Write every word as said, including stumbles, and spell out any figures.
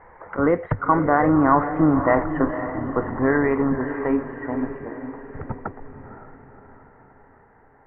Lipscomb died in Austin, Texas, and was buried in the state cemetery.